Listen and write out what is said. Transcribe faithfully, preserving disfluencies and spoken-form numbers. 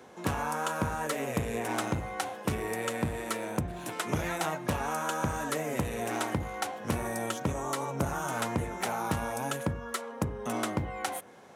Area, yeah. Мы на Бали, между нами кайф.